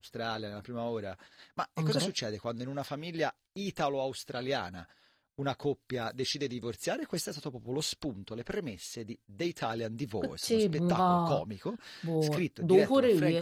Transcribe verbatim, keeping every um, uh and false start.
Australia nella prima ora. Ma e cosa succede quando in una famiglia italo-australiana una coppia decide di divorziare? Questo è stato proprio lo spunto, le premesse di The Italian Divorce, uno spettacolo comico scritto e diretto da Frank